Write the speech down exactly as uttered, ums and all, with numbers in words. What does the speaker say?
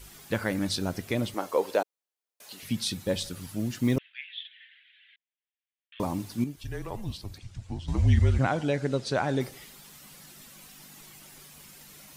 Daar ga je mensen laten kennismaken over dat je fiets het beste vervoersmiddel is. Dan moet je een hele andere strategie toepassen. Dan moet je mensen gaan uitleggen dat ze eigenlijk